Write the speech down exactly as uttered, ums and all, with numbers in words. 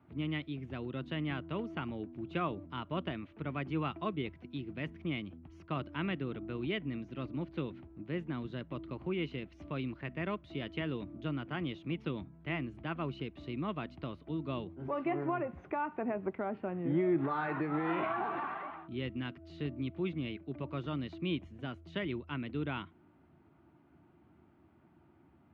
zapewnienia ich zauroczenia tą samą płcią, a potem wprowadziła obiekt ich westchnień. Scott Amedur był jednym z rozmówców. Wyznał, że podkochuje się w swoim hetero przyjacielu, Jonathanie Schmitzu. Ten zdawał się przyjmować to z ulgą. Well, guess what? It's Scott that has the crush on you. You lied to me. Jednak trzy dni później upokorzony Schmitz zastrzelił Amedura.